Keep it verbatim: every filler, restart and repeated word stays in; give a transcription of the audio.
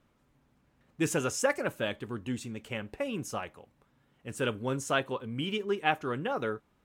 This has a second effect of reducing the campaign cycle. Instead of one cycle immediately after another,